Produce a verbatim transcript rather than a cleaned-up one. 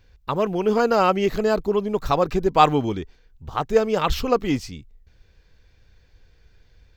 আমার মনে হয় না আমি এখানে আর কোনওদিনও খাবার খেতে পারব বলে। ভাতে আমি আরশোলা পেয়েছি।